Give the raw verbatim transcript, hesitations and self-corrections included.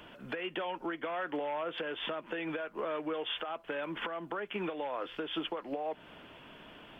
they don't regard laws as something that uh, will stop them from breaking the laws. This is what law